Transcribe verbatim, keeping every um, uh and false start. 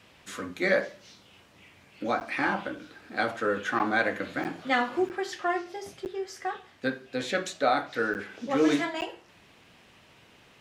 Forget what happened after a traumatic event. Now, who prescribed this to you, Scott? The, the ship's doctor. What Julie, was her name?